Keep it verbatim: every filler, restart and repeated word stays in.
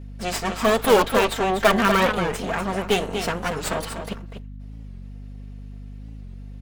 及时合作推出跟他们影集啊或是电影相关的收藏品。